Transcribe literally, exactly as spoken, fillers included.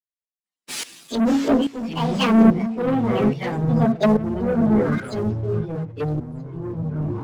Synchronsprecher